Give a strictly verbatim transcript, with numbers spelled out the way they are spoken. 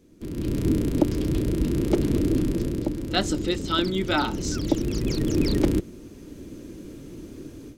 That's the fifth time you've asked.